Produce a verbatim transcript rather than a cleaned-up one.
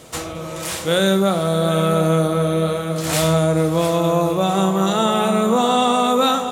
ببر اربابم اربابم